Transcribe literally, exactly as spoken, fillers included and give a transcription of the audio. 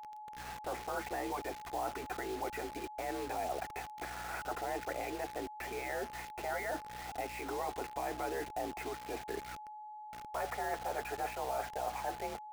Her first language is Floppy Cree, which is the N dialect. Her parents were Agnes and Pierre Carrier, and she grew up with five brothers and two sisters. My parents had a traditional lifestyle of hunting,